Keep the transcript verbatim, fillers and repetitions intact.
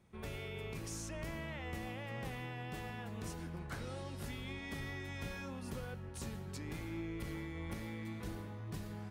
Make sense, I'm confused, but today